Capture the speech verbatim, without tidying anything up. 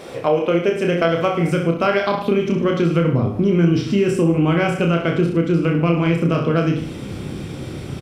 autoritățile care fac executare absolut niciun proces verbal. Nimeni nu știe să urmărească dacă acest proces verbal mai este datorat de